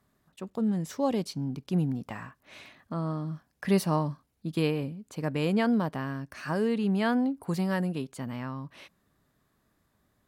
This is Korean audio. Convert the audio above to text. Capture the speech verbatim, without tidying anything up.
조금은 수월해진 느낌입니다. 어, 그래서 이게 제가 매년마다 가을이면 고생하는 게 있잖아요.